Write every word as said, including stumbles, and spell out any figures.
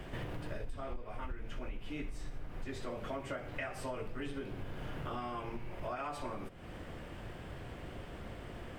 a total of one hundred twenty kids just on contract outside of Brisbane. Um, I asked one of them